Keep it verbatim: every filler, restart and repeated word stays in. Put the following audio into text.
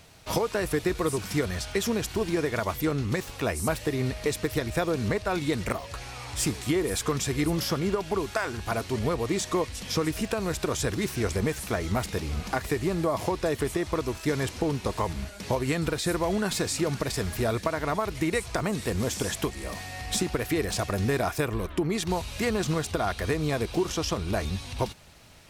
J F T Producciones es un estudio de grabación, mezcla y mastering especializado en metal y en rock. Si quieres conseguir un sonido brutal para tu nuevo disco, solicita nuestros servicios de mezcla y mastering accediendo a j f t producciones punto com o bien reserva una sesión presencial para grabar directamente en nuestro estudio. Si prefieres aprender a hacerlo tú mismo, tienes nuestra academia de cursos online o